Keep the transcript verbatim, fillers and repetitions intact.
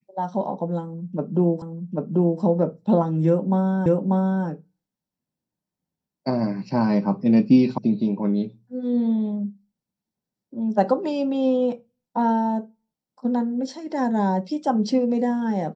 เวลาเขาออกกำลังแบบดูแบบดูเขาแบบพลังเยอะมาก เยอะมาก อ่า ใช่ครับ เอเนอร์จีเขาจริง ๆ คนนี้ อืม อืม แต่ก็มี มี อ่า คนนั้นไม่ใช่ดารา พี่จำชื่อไม่ได้อะ